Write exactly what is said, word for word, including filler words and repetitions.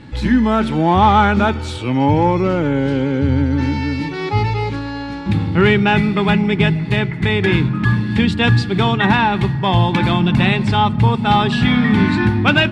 Too much wine, that's amore. Remember when we get there, baby, two steps, we're gonna have a ball. We're gonna dance off both our shoes when they